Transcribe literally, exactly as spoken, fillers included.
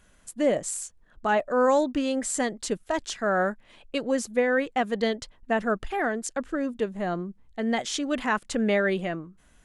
this. By Earl being sent to fetch her, it was very evident that her parents approved of him and that she would have to marry him.